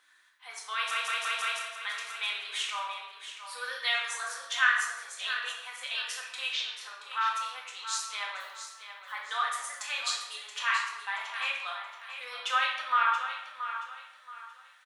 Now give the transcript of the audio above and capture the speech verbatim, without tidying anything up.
His voice and his name was strong, so that there was little chance of his ending his exhortation till the party had reached Stirling, had not his attention been attracted by a pedlar who had joined the march.